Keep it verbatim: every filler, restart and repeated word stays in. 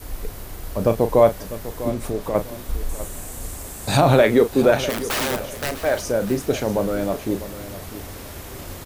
adatokat, infókat, a legjobb tudásom. Aztán persze, biztosan van olyan, aki